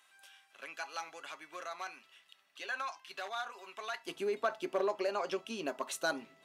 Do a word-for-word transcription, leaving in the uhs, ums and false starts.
Rengkat langbot Habibur Rahman. Kileno kidawaru un pelaj kiwipat kiperlok leno joki na Pakistan.